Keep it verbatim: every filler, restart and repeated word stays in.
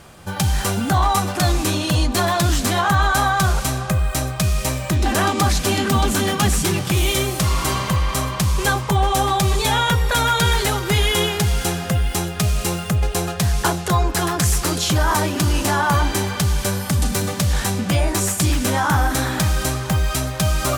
Нотами дождя, ромашки, розы, васильки напомнят о любви, о том, как скучаю я без тебя.